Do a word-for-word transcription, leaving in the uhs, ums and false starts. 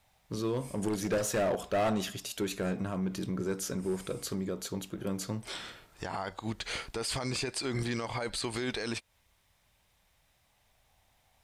So, obwohl sie das ja auch da nicht richtig durchgehalten haben mit diesem Gesetzentwurf da zur Migrationsbegrenzung. Ja, gut, das fand ich jetzt irgendwie noch halb so wild, ehrlich